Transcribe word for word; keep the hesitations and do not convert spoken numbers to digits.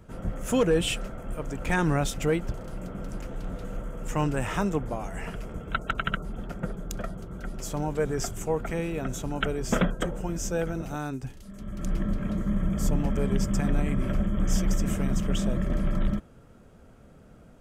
footage of the camera straight from the handlebar. Some of it is four K and some of it is two point seven and some of it is ten eighty, sixty frames per second.